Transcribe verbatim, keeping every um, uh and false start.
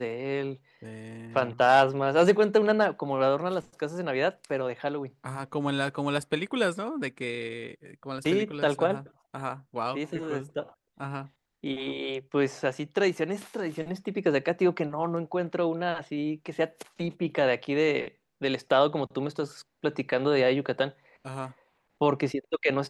de él, eh... fantasmas. Haz de cuenta una como adornan las casas de Navidad, pero de Halloween. Ajá, como en la, como las películas, ¿no? De que, como las sí, películas. Tal cual. Ajá, ajá. Wow. Sí, sí, sí, ajá. Y pues así tradiciones, tradiciones típicas de acá, te digo que no, no encuentro una así que sea típica de aquí de, del estado, como tú me estás platicando de allá de Yucatán. Ajá. Porque siento que no,